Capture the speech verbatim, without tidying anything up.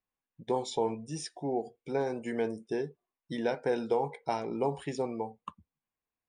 Dans son discours plein d'humanité, il appelle donc à l'emprisonnement.